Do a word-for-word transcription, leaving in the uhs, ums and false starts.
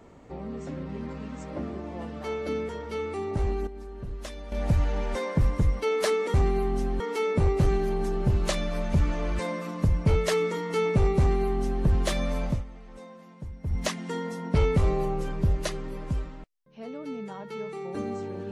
phone is ringing. Please call the call back. Hello Ninad, your phone is ringing.